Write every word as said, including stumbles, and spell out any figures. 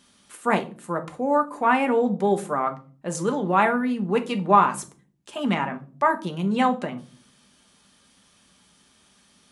Fright for a poor, quiet old bullfrog, as little wiry, wicked Wasp came at him, barking and yelping.